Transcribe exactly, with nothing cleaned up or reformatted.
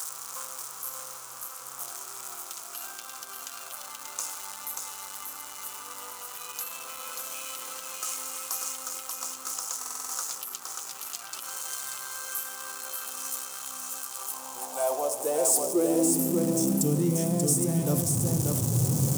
I was desperate to the extent of